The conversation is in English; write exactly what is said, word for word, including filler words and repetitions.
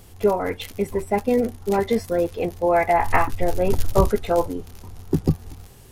George is the second largest lake in Florida after Lake Okeechobee.